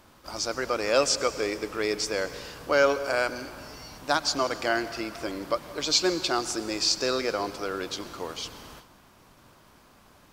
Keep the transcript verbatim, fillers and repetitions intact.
Has everybody else got the, the grades there? Well, um, that's not a guaranteed thing, but there's a slim chance they may still get onto their original course.